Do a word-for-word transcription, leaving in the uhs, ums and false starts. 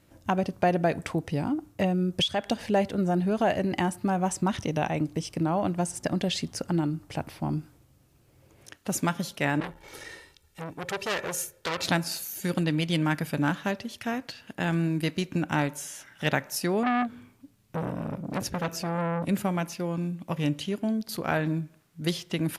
arbeitet beide bei Utopia. Ähm, beschreibt doch vielleicht unseren HörerInnen erstmal, was macht ihr da eigentlich genau und was ist der Unterschied zu anderen Plattformen? Das mache ich gerne. Utopia ist Deutschlands führende Medienmarke für Nachhaltigkeit. Ähm, wir bieten als Redaktion äh, Inspiration, Information, Orientierung zu allen wichtigen